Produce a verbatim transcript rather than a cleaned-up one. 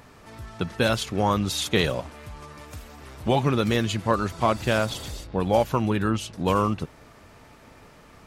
The best ones scale. Welcome to the Managing Partners Podcast, where law firm leaders learn to